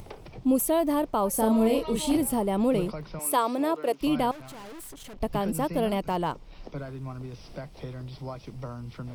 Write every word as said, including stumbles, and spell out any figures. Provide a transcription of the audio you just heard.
मुसळधार पावसामुळे उशीर झाल्यामुळे सामना प्रति डाव चाळीस षटकांचा करण्यात आला.